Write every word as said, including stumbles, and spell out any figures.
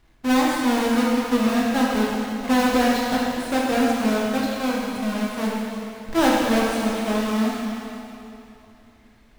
God bless you, China.